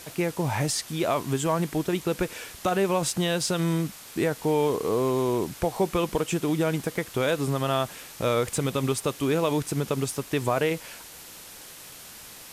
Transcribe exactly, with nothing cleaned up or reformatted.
taky jako hezký a vizuálně poutavý klipy. Tady vlastně jsem jako uh, pochopil, proč je to udělaný tak, jak to je, to znamená, uh, chceme tam dostat tu ihlavu, chceme tam dostat ty vary